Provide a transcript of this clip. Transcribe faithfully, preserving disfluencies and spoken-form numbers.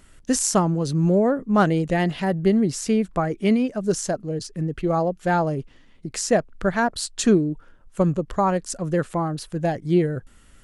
This sum was more money than had been received by any of the settlers in the Puyallup Valley, except perhaps two from the products of their farms for that year.